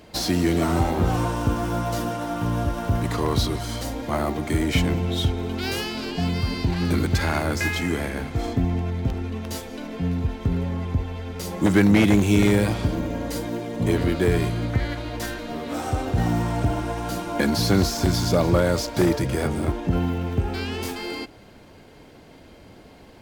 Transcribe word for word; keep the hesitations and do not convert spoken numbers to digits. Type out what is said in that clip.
See you now because of my obligations and the ties that you have. We've been meeting here every day. And since this is our last day together,